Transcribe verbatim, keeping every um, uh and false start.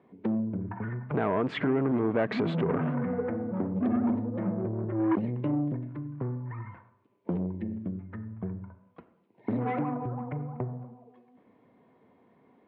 Now unscrew and remove access door.